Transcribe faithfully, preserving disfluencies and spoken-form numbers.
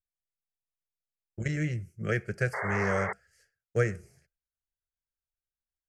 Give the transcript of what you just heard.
Oui, oui, oui, peut-être, mais heu, oui.